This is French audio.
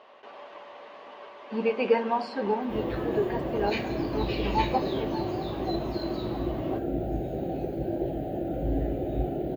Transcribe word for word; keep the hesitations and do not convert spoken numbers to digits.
Il est également second du Tour de Castellón dont il remporte l'étape.